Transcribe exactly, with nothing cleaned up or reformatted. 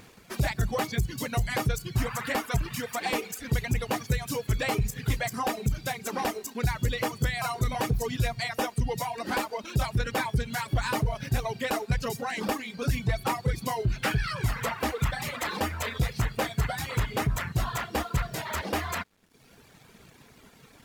Stack of questions with no answers. Cure for cancer, cure for AIDS. Make a nigga wanna stay on tour for days. Get back home, things are wrong. When I really it was bad all along. Before you left ass up to a ball of power. Thoughts at a thousand miles per hour. Hello ghetto, let your brain breathe. Believe that's always more.